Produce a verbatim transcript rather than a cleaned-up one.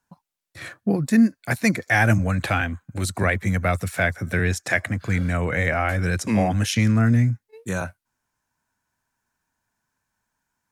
Well, didn't I think Adam one time was griping about the fact that there is technically no A I, that it's mm. all machine learning? Yeah.